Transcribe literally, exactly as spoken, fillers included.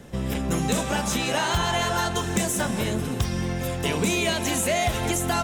Não deu pra tirar ela do pensamento. Eu ia dizer que estava